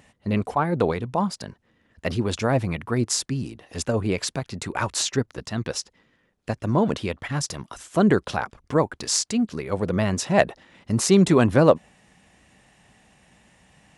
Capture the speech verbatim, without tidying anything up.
and inquired the way to Boston, that he was driving at great speed, as though he expected to outstrip the tempest, that the moment he had passed him, a thunderclap broke distinctly over the man's head, and seemed to envelop